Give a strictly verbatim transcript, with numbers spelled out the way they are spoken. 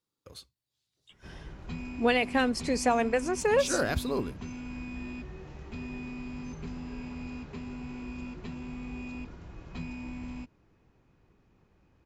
When it comes to selling businesses? Sure, absolutely.